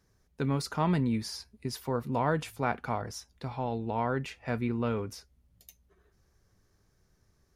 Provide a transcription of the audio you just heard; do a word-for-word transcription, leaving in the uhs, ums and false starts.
The most common use is for large flat cars to haul large, heavy loads.